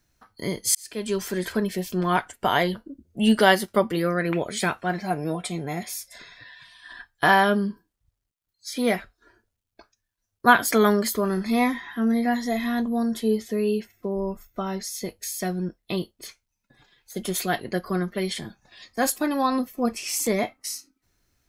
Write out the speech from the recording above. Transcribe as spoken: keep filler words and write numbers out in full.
It's scheduled for the twenty-fifth of March, but I, you guys have probably already watched that by the time you're watching this. Um, so yeah. That's the longest one on here. How many did I say I had? One, two, three, four, five, six, seven, eight. So just like the contemplation. That's twenty-one forty-six.